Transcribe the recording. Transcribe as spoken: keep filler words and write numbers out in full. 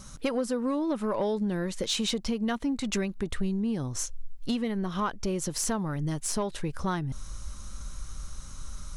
It was a rule of her old nurse that she should take nothing to drink between meals, even in the hot days of summer in that sultry climate.